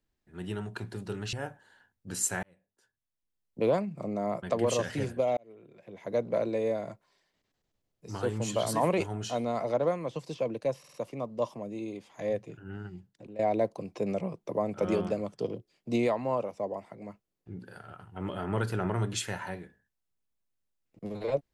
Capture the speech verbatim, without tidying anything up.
المدينة ممكن تفضل ماشيها بالساعات، بجد انا، ما طب تجيبش والرصيف آخرها. بقى، الحاجات بقى اللي هي ما هي السفن مش بقى، انا رصيف، ما عمري، هو مش. انا غالبا ما شفتش قبل كده السفينه الضخمه دي في حياتي، مم. اللي هي عليها كونتينرات. طبعا انت دي اه. قدامك طول، دي عماره طبعا حجمها. عم- عمارة العمارة ما تجيش فيها حاجة. بجد